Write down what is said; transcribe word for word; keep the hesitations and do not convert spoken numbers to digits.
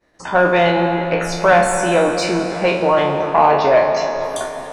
Carbon Express C O two pipeline project.